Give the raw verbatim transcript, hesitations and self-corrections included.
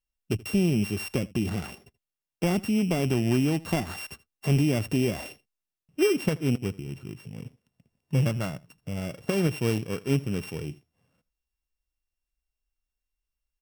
The teens a step behind. Brought to you by the Real Cost and the F D A. We checked in with you recently. They have not, uh, famously or infamously,